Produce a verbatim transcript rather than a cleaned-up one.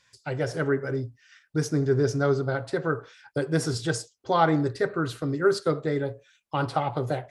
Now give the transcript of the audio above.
I guess everybody listening to this knows about TIPR, that this is just plotting the TIPRs from the EarthScope data on top of that